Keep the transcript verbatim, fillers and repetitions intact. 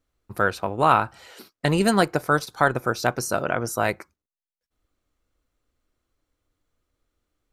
first, blah, blah, blah. And even like the first part of the first episode, I was like,